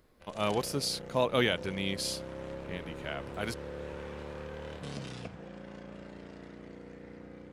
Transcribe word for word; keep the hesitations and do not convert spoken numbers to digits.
Uh, what's this called? Oh yeah, Denise Handicap. I just